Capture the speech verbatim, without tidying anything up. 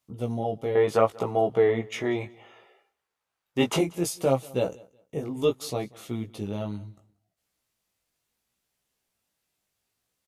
the mulberries off the mulberry tree. They take the stuff that it looks like food to them.